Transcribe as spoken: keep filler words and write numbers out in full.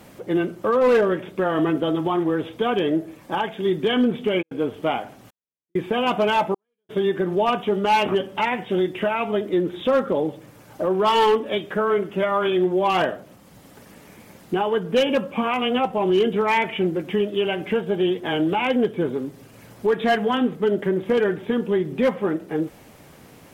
in an earlier experiment than the one we're studying, actually demonstrated this fact. He set up an apparatus so you could watch a magnet actually traveling in circles around a current-carrying wire. Now, with data piling up on the interaction between electricity and magnetism, which had once been considered simply different and